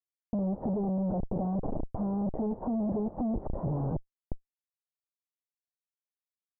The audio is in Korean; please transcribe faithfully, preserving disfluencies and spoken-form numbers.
속에 있는 것들아 다 그 성으로 성숙하라.